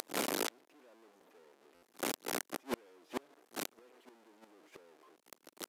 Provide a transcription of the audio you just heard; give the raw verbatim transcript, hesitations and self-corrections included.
tirano di gioco, Tiresia, vecchio individuo gioco,